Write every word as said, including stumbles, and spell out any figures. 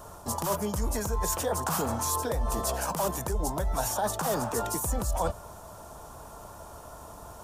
Loving you isn't a scary thing, splendid. On the day we met, my search ended. It seems on